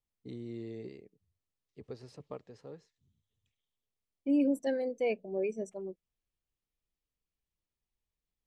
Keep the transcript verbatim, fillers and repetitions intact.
y, y pues esa parte, ¿sabes? Sí, justamente como dices, como